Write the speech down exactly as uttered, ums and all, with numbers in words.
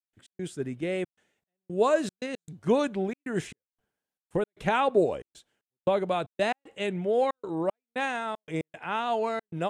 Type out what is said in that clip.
excuse that he gave. Was this good leadership for the Cowboys? We'll talk about that and more right now in our number